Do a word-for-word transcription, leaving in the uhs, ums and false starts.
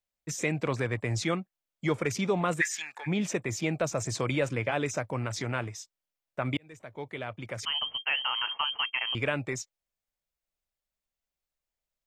centros de detención y ofrecido más de cinco mil setecientas asesorías legales a connacionales. También destacó que la aplicación de migrantes